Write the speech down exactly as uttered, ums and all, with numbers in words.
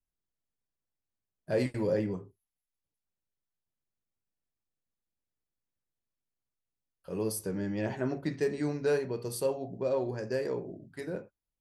ايوه ايوه. خلاص تمام، يعني احنا ممكن تاني يوم ده يبقى تسوق بقى وهدايا وكده.